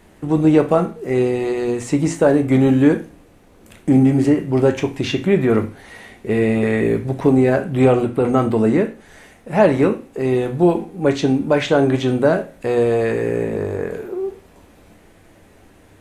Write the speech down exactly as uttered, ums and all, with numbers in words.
Bunu yapan e, sekiz tane gönüllü ünlümüze burada çok teşekkür ediyorum. E, bu konuya duyarlılıklarından dolayı. Her yıl e, bu maçın başlangıcında e,